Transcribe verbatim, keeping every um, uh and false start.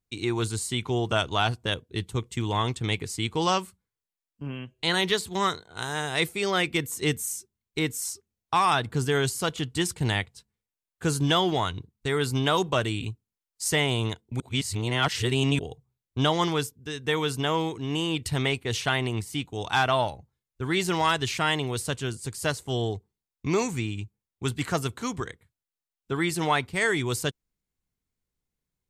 it was a sequel that last that it took too long to make a sequel of. Mm-hmm. And I just want, uh, I feel like it's it's it's odd because there is such a disconnect because no one, there is nobody saying we seen our shitty sequel. No one was, th- there was no need to make a Shining sequel at all. The reason why The Shining was such a successful movie was because of Kubrick. The reason why Carrie was such